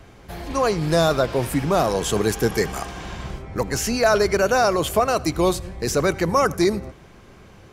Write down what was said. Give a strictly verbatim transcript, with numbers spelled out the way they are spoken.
No hay nada confirmado sobre este tema. Lo que sí alegrará a los fanáticos es saber que Martin